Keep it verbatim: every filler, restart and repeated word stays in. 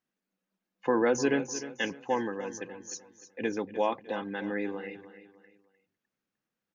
For residents and former residents, it is a walk down memory lane.